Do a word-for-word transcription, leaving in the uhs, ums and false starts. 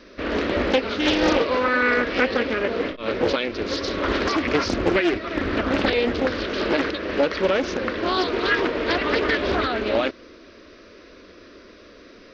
Thank you, or part-time accountant? Uh, scientist. Scientist. What about you? Scientist. That's what I said. Well, I don't like that song. Well, I